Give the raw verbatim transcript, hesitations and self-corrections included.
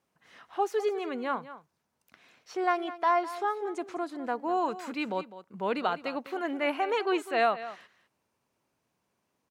허수진님은요. 신랑이 딸 수학 문제 풀어준다고 둘이 머, 머리 맞대고 푸는데 헤매고 있어요.